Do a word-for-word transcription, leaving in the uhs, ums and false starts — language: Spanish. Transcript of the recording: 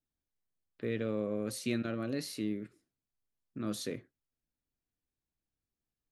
Pero si en normales sí, no sé.